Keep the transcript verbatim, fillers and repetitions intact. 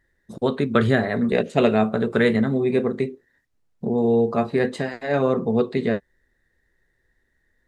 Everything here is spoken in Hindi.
बहुत ही बढ़िया है, मुझे अच्छा लगा आपका जो क्रेज है ना मूवी के प्रति, वो काफी अच्छा है और बहुत ही